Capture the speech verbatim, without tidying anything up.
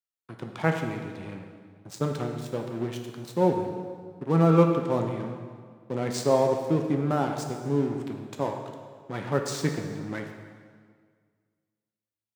I compassionated him, and sometimes felt a wish to console him. But when I looked upon him, when I saw the filthy mass that moved and talked, my heart sickened and my